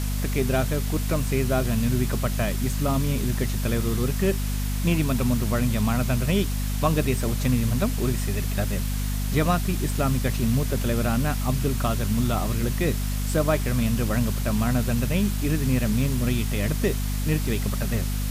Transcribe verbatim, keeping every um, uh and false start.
எதிராக குற்றம் செய்ததாக நிரூபிக்கப்பட்ட இஸ்லாமிய எதிர்க்கட்சித் தலைவர் ஒருவருக்கு நீதிமன்றம் ஒன்று வழங்கிய மரண தண்டனையை வங்கதேச உச்சநீதிமன்றம் உறுதி செய்திருக்கிறது. ஜமாத்தி இஸ்லாமி கட்சியின் மூத்த தலைவரான அப்துல் காதர் முல்லா அவர்களுக்கு செவ்வாய்க்கிழமை அன்று வழங்கப்பட்ட மரண தண்டனை இறுதி நேர மேன்முறையீட்டை அடுத்து நிறுத்தி வைக்கப்பட்டது.